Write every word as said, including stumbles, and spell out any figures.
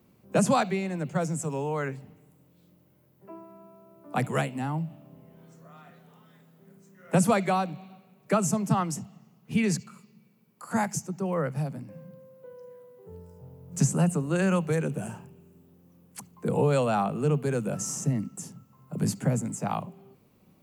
That's why being in the presence of the Lord, like right now, that's why God, God sometimes, he just cracks the door of heaven. Just lets a little bit of the, the oil out, a little bit of the scent of his presence out.